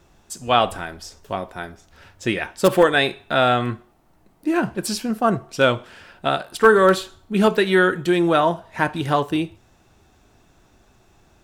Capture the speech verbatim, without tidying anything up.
It's wild times, wild times. So yeah, so Fortnite, um, yeah, it's just been fun. So, uh, Storygoers, we hope that you're doing well, happy, healthy.